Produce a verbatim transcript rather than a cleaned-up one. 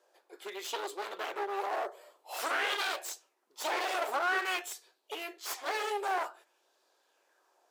Can you show us one about who we are? Hornets! Giant hornets in China!